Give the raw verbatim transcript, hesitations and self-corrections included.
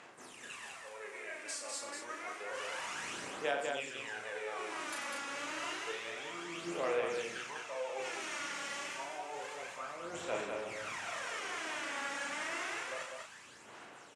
Yeah, yeah. Are they? Are they?